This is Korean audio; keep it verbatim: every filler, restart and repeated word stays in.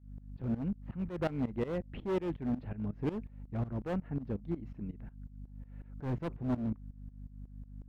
저는 상대방에게 피해를 주는 잘못을 여러 번 한 적이 있습니다. 그래서 부모님